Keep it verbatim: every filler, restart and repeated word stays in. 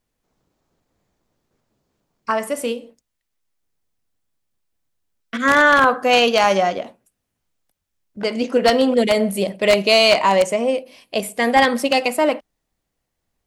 A veces sí. Ah, ok, ya, ya, ya. De- disculpa mi ignorancia, pero es que a veces es, es tanta la música que sale.